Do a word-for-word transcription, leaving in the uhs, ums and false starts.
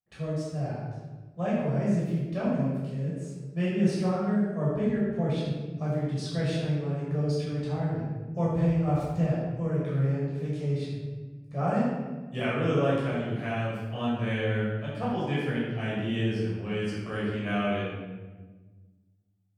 towards that. Likewise, if you don't have kids, maybe a stronger or bigger portion of your discretionary money goes to retirement or paying off debt or a grand vacation. Got it? Yeah, I really like how you have on there a couple different ideas and ways of breaking out and